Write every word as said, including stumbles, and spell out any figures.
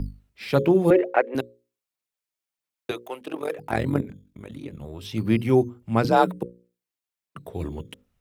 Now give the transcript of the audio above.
شتوُہ وُہُر ادنان تہٕ کنُتٕرہ وُہُر ایمن ملین اوس یہِ ویڈیو مذاق پٲٹھۍ کھولمُت۔